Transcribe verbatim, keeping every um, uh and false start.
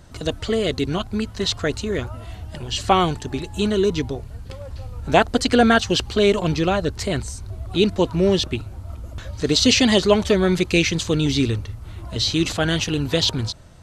the player did not meet this criteria and was found to be ineligible. That particular match was played on July the tenth in Port Moresby. The decision has long-term ramifications for New Zealand, as huge financial investments